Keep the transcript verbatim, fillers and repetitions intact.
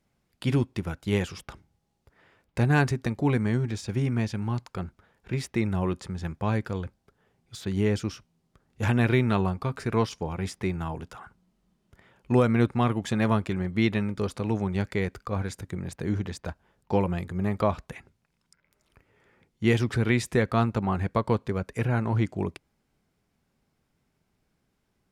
kiduttivat Jeesusta. Tänään sitten kuulimme yhdessä viimeisen matkan ristiinnaulitsemisen paikalle, jossa Jeesus ja hänen rinnallaan kaksi rosvoa ristiinnaulitaan. Luemme nyt Markuksen evankeliumin viidennentoista luvun jakeet kaksikymmentäyksi kolmekymmentäkaksi. Jeesuksen ristiä kantamaan he pakottivat erään ohikulkijan.